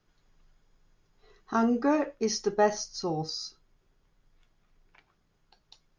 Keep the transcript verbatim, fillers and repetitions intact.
Hunger is the best sauce.